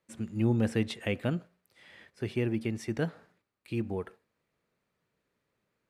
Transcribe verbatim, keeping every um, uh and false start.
new message icon. So here we can see the keyboard.